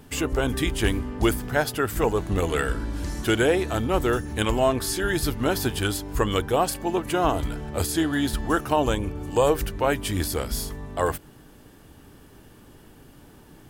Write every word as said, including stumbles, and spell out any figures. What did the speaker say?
Worship and teaching with Pastor Philip Miller. Today, another in a long series of messages from the Gospel of John, a series we're calling Loved by Jesus. Our